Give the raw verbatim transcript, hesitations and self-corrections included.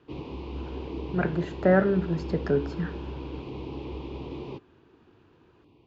моргенштерн в институте